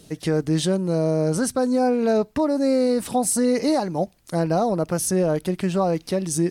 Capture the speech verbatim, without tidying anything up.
avec des jeunes euh, espagnols, polonais, français et allemands. Là, on a passé euh, quelques jours avec elles